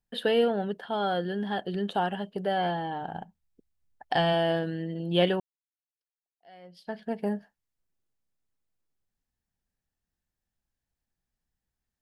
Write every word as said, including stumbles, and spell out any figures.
شوية، ومامتها لونها لون شعرها كده آم، يلو. آه، مش فاكرة كده.